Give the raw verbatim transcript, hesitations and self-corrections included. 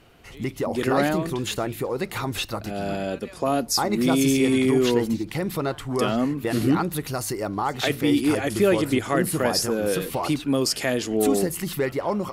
legt ihr auch gleich around. den Grundstein für eure Kampfstrategie. Uh, Eine Klasse ist eher die grobschlächtige Kämpfernatur, während mm-hmm. die andere Klasse eher magische I'd Fähigkeiten be, I feel like it'd be hard und so weiter und so fort. Zusätzlich wählt ihr auch noch